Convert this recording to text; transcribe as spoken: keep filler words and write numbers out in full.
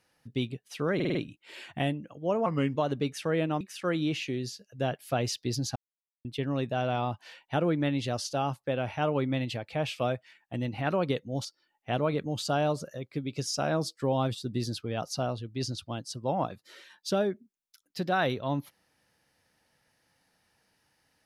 big three. And what do I mean by the big three? And I'm big three issues that face business owners. Generally, that are how do we manage our staff better? How do we manage our cash flow? And then how do I get more? How do I get more sales? It could, because sales drives the business. Without sales, your business won't survive. So today, I'm